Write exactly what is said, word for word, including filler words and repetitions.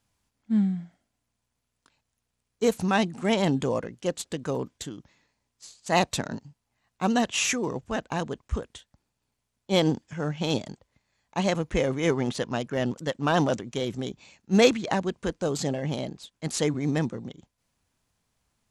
Hmm. If my granddaughter gets to go to Saturn, I'm not sure what I would put in her hand. I have a pair of earrings that my grand that my mother gave me. Maybe I would put those in her hands and say, "Remember me."